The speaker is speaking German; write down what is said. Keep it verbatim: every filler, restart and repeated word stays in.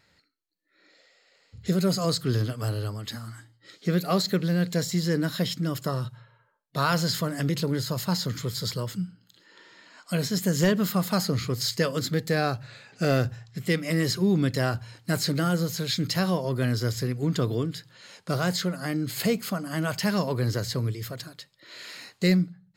Hier wird was ausgeblendet, meine Damen und Herren. Hier wird ausgeblendet, dass diese Nachrichten auf der Basis von Ermittlungen des Verfassungsschutzes laufen. Und es ist derselbe Verfassungsschutz, der uns mit, der, äh, mit dem N S U, mit der nationalsozialistischen Terrororganisation im Untergrund, bereits schon einen Fake von einer Terrororganisation geliefert hat. Dem